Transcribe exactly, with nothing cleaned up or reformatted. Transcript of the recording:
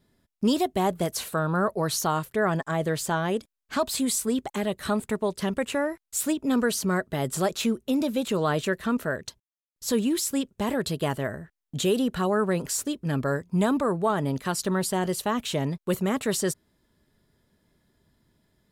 Need a bed that's firmer or softer on either side? Helps you sleep at a comfortable temperature? Sleep Number Smart Beds let you individualize your comfort, so you sleep better together. J D Power ranks Sleep Number number one in customer satisfaction with mattresses.